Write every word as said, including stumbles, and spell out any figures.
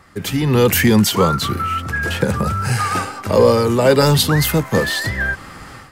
I T Nerd vierundzwanzig. Tja, aber leider hast du uns verpasst.